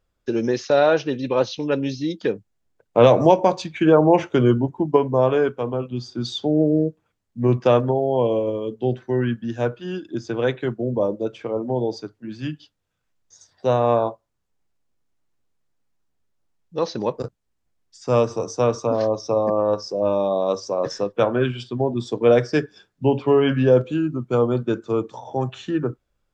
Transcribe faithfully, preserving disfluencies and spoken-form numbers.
C'est le message, les vibrations de la musique? Alors moi particulièrement, je connais beaucoup Bob Marley et pas mal de ses sons, notamment euh, Don't Worry Be Happy. Et c'est vrai que bon bah naturellement dans cette musique, ça Non, c'est moi. ça ça ça ça ça ça ça, ça permet justement de se relaxer. Don't Worry Be Happy, de permettre d'être tranquille